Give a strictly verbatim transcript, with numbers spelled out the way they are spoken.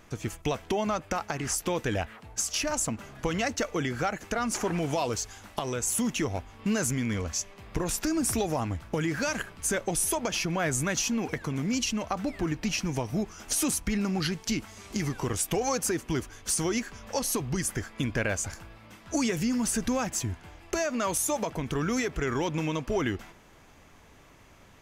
Платона та Арістотеля. З часом поняття олігарх трансформувалось, але суть його не змінилась. Простими словами, олігарх – це особа, що має значну економічну або політичну вагу в суспільному житті і використовує цей вплив в своїх особистих інтересах. Уявімо ситуацію. Певна особа контролює природну монополію.